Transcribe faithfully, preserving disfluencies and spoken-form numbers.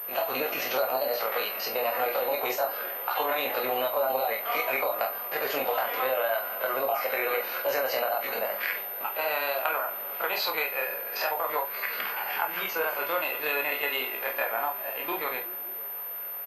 Il campo divertirsi giocare con adesso, poi se viene anche una vittoria come questa, a coronamento di un quadrangolare che ricorda tre pressioni importanti per, per il Basket, credo che la serata sia andata più che bene. Ma, eh, allora, premesso che eh, siamo proprio all'inizio della stagione, bisogna tenere i piedi per terra, no? È indubbio che